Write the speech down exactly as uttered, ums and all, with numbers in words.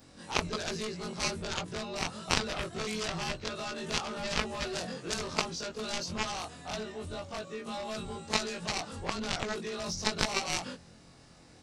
عبد العزيز بن خالد بن عبد الله العطية. هكذا نداؤنا يوم للخمسة الأسماء المتقدمة والمنطلقة، ونعود إلى الصدارة.